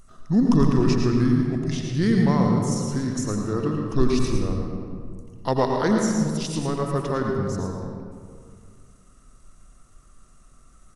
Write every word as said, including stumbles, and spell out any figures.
Nun könnt ihr euch überlegen, ob ich jemals fähig sein werde, Kölsch zu lernen. Aber eins muss ich zu meiner Verteidigung sagen.